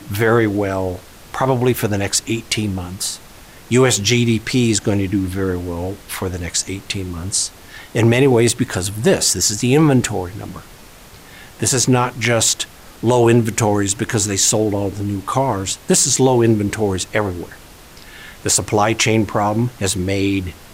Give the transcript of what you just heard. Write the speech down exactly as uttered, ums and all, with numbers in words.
very well, probably for the next eighteen months. U S G D P is going to do very well for the next eighteen months. In many ways because of this. This is the inventory number. This is not just low inventories because they sold all the new cars. This is low inventories everywhere. The supply chain problem has made